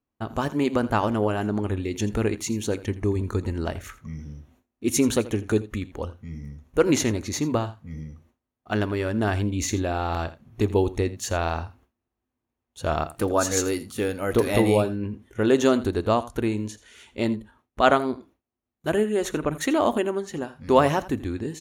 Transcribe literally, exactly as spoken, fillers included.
Uh, bakit may ibang tao na wala namang religion pero it seems like they're doing good in life? Mm-hmm. It seems like they're good people. Mm-hmm. Pero hindi sila nagsisimba. Mm-hmm. Alam mo yun na hindi sila devoted sa sa to one religion or to, to, any to one religion, to the doctrines. And parang nare-realize ko na parang sila okay naman sila. Mm-hmm. Do I have to do this?